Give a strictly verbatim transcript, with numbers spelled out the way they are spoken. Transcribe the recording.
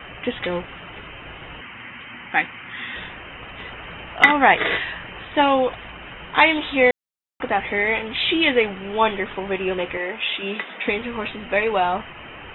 Just go. Fine. Alright. So, I am here to talk about her, and she is a wonderful video maker. She trains her horses very well.